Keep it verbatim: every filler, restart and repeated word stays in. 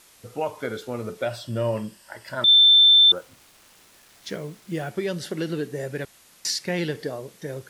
the book that is one of the best known iconic written. Joe, yeah, I put you on the spot a little bit there, but the scale of Dale, Dale